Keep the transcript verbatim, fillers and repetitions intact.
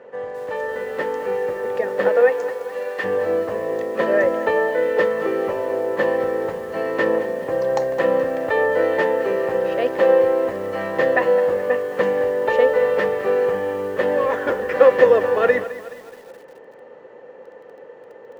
Go other way. Good. Shake. Back, back. Shake. Oh, a couple of buddy.